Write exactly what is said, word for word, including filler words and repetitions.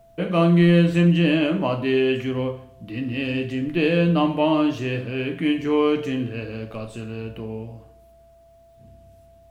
강게 샘제 마대주로 디네 짐데 남반시 근조 진레 가슬도